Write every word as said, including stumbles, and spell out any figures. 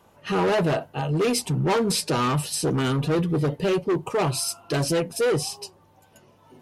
However, at least one staff surmounted with a papal cross does exist.